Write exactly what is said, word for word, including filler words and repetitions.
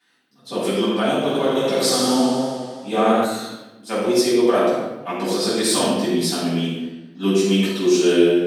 Co, wyglądają dokładnie tak samo jak zabójcy jego brata, albo w zasadzie są tymi samymi ludźmi, którzy